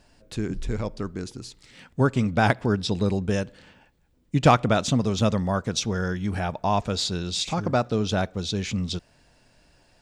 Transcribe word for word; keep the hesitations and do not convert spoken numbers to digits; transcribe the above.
to, to help their business. Working backwards a little bit, you talked about some of those other markets where you have offices. Talk sure. about those acquisitions.